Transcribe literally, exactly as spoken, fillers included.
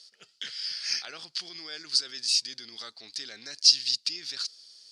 Alors pour Noël, vous avez décidé de nous raconter la nativité vers